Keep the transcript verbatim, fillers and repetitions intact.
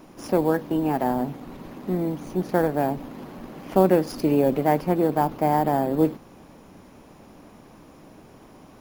So working at a mm, some sort of a photo studio. Did I tell you about that? Uh, we